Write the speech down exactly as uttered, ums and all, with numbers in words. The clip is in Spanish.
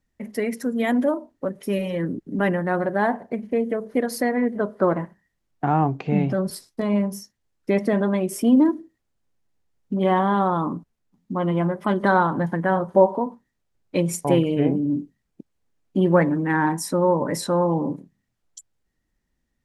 Estoy estudiando porque, bueno, la verdad es que yo quiero ser doctora. Ah, ok. Entonces, estoy estudiando medicina. Ya, bueno, ya me falta, me falta poco. Ok. Este, y bueno, nada, eso, eso